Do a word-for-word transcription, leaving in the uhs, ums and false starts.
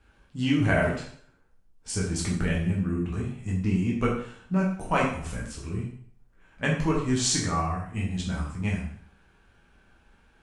"You haven't," said his companion rudely, indeed, but not quite offensively, and put his cigar in his mouth again.